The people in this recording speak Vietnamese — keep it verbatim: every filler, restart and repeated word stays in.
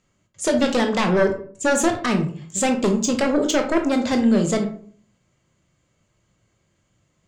Sự việc làm đảo lộn, dơ rớt ảnh, danh tính trên các hũ tro cốt nhân thân người dân.